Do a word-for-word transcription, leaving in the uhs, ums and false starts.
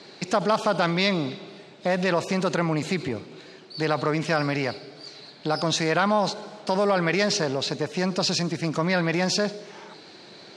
Esta plaza también es de los ciento tres municipios de la provincia de Almería. La consideramos todos los almerienses, los setecientos sesenta y cinco mil almerienses,